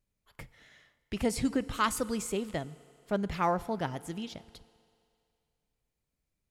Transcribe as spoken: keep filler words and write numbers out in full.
Because who could possibly save them from the powerful gods of Egypt?